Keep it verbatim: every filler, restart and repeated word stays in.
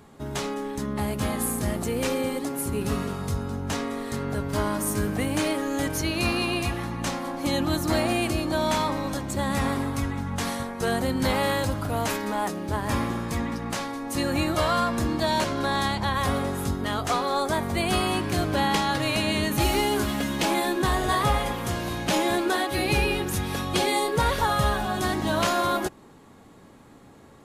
I guess I didn't see the possibility. It was waiting all the time, but it never crossed my mind till you opened up my eyes. Now all I think about is you in my life, in my dreams, in my heart. I know